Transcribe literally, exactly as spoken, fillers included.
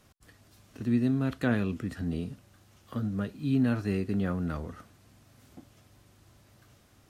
Dydw i ddim ar gael bryd hynny, ond mae un ar ddeg yn iawn nawr.